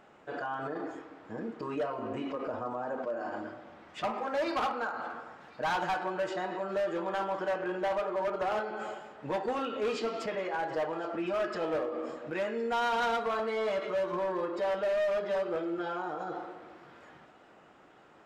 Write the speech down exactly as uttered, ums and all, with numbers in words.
कान तो या उद्दीपक हमारे परान সম্পূর্ণ এই ভাবনা। রাধা কুণ্ড, শ্যাম কুণ্ড, যমুনা, মথুরা, বৃন্দাবন, গোবর্ধন, গোকুল এইসব ছেড়ে আর যাব না। প্রিয় চলো বৃন্দাবনে, প্রভু চলো জগন্নাথ।